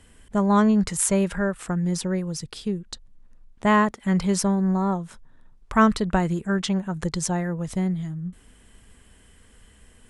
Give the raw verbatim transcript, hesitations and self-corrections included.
The longing to save her from misery was acute. That and his own love, prompted by the urging of the desire within him.